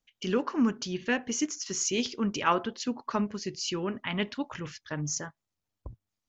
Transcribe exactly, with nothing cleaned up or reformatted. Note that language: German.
Die Lokomotive besitzt für sich und die Autozug-Komposition eine Druckluftbremse.